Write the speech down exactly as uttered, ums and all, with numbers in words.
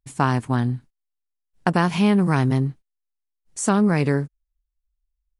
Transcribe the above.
five one. About Hannah Ryman. Songwriter.